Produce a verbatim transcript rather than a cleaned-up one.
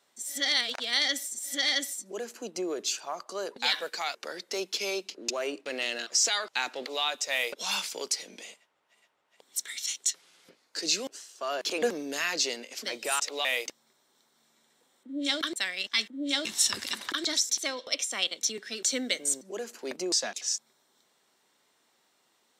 Yes, sis. What if we do a chocolate yeah. apricot birthday cake, white banana, sour apple latte, waffle Timbit? It's perfect. Could you fucking imagine if I got latte? No, I'm sorry. I know it's so good. I'm just so excited to create Timbits. What if we do sex?